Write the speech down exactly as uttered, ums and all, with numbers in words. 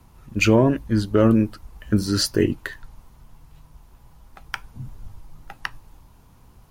John is burned at the stake.